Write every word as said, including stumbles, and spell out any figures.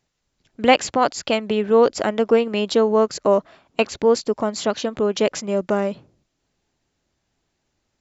black spots can be roads undergoing major works or exposed to construction projects nearby